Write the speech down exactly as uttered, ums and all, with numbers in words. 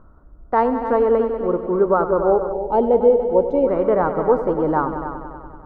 Time ட்ரையலை ஒரு குழுவாகவோ அல்லது ஒற்றை ரைடராகவோ செய்யலாம்.